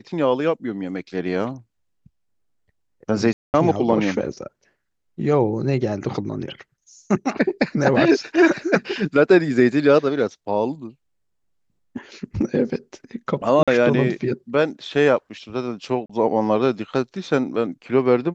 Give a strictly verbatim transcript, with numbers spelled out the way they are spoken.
Zeytinyağlı yapmıyorum yemekleri ya. Ben zeytinyağı mı Ya boş kullanıyorum? ver zaten. Yo ne geldi kullanıyorum. Ne varsa. Zaten zeytinyağı da biraz pahalıdır. Evet. Ama Kapuç dolar yani fiyat. ben şey yapmıştım zaten çok zamanlarda dikkat ettiysen ben kilo verdim.